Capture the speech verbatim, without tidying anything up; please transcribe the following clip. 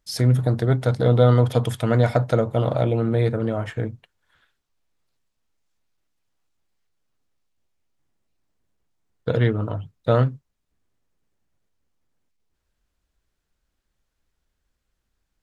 significant bit هتلاقيهم دايما بتحطه في تمانية حتى لو كانوا أقل من مية وتمانية وعشرين. تقريبا اه تمام.